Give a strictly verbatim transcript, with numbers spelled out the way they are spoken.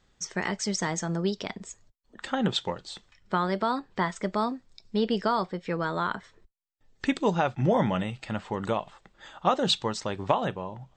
for exercise on the weekends. What kind of sports? Volleyball, basketball, maybe golf if you're well off. People who have more money can afford golf. Other sports like volleyball